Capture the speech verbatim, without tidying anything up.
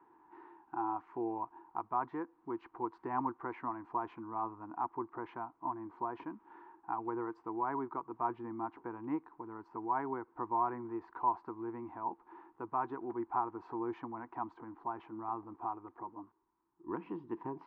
uh, for a budget which puts downward pressure on inflation rather than upward pressure on inflation. Uh, whether it's the way we've got the budget in much better nick, whether it's the way we're providing this cost of living help, the budget will be part of the solution when it comes to inflation rather than part of the problem. Russia's defense